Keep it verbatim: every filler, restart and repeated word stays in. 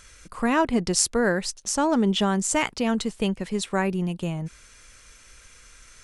The crowd had dispersed. Solomon John sat down to think of his writing again.